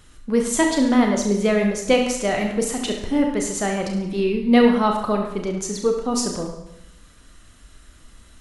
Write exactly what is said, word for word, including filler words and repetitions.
With such a man as Miserrimus Dexter, and with such a purpose as I had in view, no half-confidences were possible.